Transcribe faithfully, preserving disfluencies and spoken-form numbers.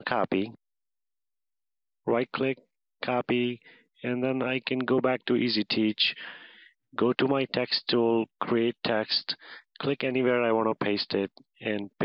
copy, right click, copy, and then I can go back to EasyTeach, go to my text tool, create text, click anywhere I want to paste it, and